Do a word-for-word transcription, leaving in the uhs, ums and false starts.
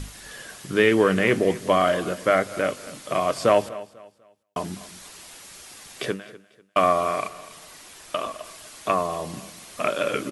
They were enabled by the fact that uh, South um, can, uh, uh, um, uh,